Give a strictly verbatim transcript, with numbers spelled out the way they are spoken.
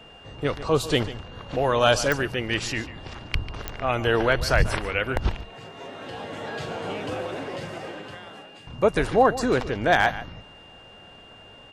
you know, posting more or less everything they shoot on their websites or whatever. But there's more to it than that.